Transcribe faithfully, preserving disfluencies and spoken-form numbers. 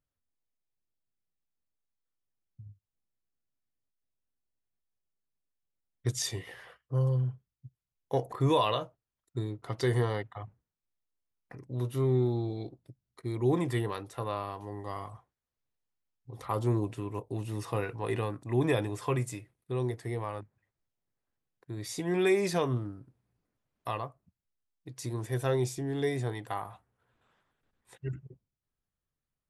그치. 어, 어, 그거 알아? 그, 갑자기 생각하니까. 우주, 그, 론이 되게 많잖아. 뭔가, 뭐 다중우주, 우주설, 뭐 이런, 론이 아니고 설이지. 그런 게 되게 많은, 그, 시뮬레이션, 알아? 지금 세상이 시뮬레이션이다.